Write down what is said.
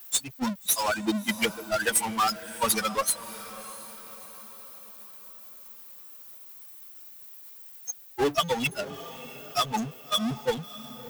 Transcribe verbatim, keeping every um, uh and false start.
triplica o salário do bibliotecário já formado em pós-graduação. Pô, tá bom, hein, cara? Tá bom, tá muito bom.